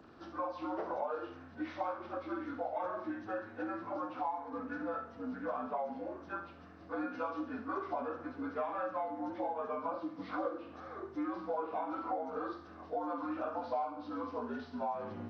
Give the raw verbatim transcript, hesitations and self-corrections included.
Nation für euch. Ich freue mich natürlich über euer Feedback in den Kommentaren, wenn ihr mir wieder einen Daumen hoch gibt. Wenn ihr die ganze Ding blöd fandet, gebt mir gerne einen Daumen runter, weil dann weiß ich Bescheid, wie es bei euch angekommen ist. Und dann würde ich einfach sagen, bis wir uns beim nächsten Mal.